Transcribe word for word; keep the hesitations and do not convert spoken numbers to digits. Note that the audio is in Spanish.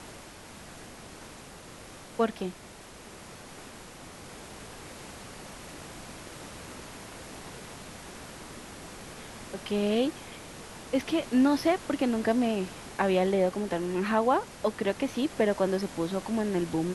¿Por qué? Ok. Es que no sé porque nunca me había leído como tal un manhwa, o creo que sí, pero cuando se puso como en el boom